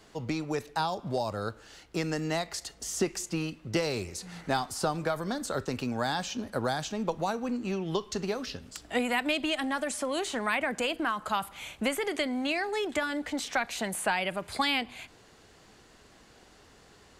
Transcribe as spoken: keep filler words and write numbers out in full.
will be without water in the next sixty days. Now, some governments are thinking ration, uh, rationing, but why wouldn't you look to the oceans? That may be another solution, right? Our Dave Malkoff visited the nearly done construction site of a plant